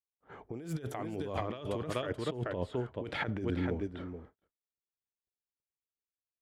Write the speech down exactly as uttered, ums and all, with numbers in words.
ونزلت على المظاهرات ورفعت صوتها وتحدد الموت.